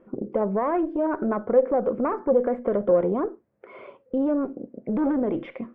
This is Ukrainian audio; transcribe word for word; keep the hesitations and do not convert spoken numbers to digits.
Давай, наприклад, в нас буде якась територія і долина річки.